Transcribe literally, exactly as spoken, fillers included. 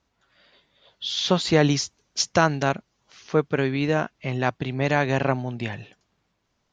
Socialist Standard fue prohibida en la Primera Guerra Mundial.